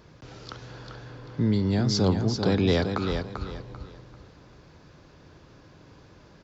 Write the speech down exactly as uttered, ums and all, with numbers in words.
Меня зовут Олег.